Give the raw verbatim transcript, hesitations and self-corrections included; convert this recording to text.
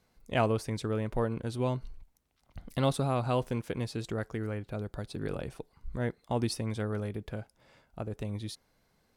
yeah, all those things are really important as well. And also how health and fitness is directly related to other parts of your life, right? All these things are related to other things. You